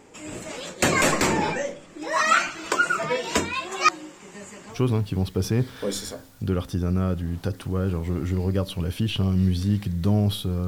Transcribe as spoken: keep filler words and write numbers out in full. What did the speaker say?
Choses hein, qui vont se passer, ouais, c'est ça. De l'artisanat, du tatouage, alors je, je le regarde sur l'affiche, hein, musique, danse... Euh...